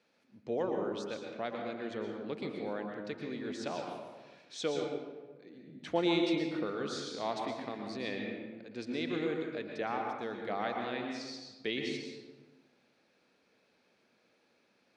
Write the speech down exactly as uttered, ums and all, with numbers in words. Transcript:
borrowers that private lenders are looking for, and particularly yourself. So twenty eighteen occurs, OSFI comes in. Does Neighborhood adapt their guidelines based